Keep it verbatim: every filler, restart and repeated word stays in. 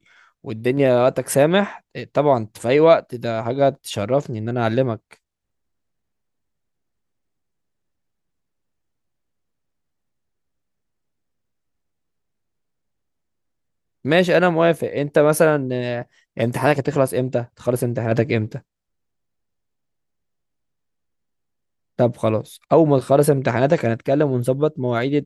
والدنيا وقتك سامح، إيه، طبعا في اي وقت، ده حاجة تشرفني ان انا اعلمك. ماشي، انا موافق. انت مثلا آه، امتحاناتك هتخلص امتى؟ تخلص امتحاناتك امتى؟ طب خلاص، اول ما تخلص امتحاناتك هنتكلم ونظبط مواعيد